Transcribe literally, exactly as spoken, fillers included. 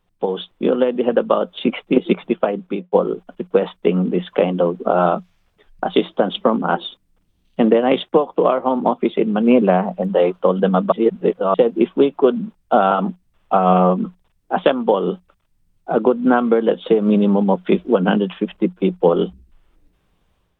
post, we already had about sixty, sixty-five people requesting this kind of uh, assistance from us. And then I spoke to our home office in Manila, and I told them about it. They said if we could um, um, assemble a good number, let's say a minimum of one hundred fifty people,